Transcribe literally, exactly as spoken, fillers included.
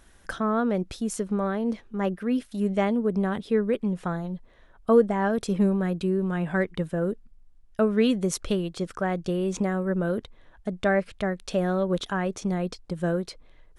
calm and peace of mind, my grief you then would not here written find. O thou to whom I do my heart devote, O read this page of glad days now remote, a dark, dark tale which I tonight devote,